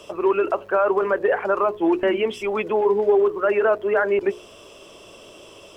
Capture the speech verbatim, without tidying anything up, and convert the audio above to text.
نظروا للأذكار والمدائح للرسول، يمشي ويدور هو وصغيراته يعني مش